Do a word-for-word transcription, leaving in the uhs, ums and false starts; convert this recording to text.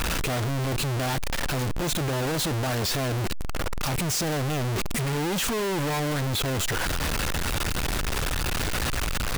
Calhoun looking back as a pistol ball whistled by his head. I can settle him, and he reached for a revolver in his holster.